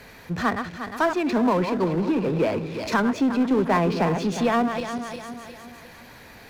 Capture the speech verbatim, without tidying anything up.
判发现程某是个无业人员，长期居住在陕西西安。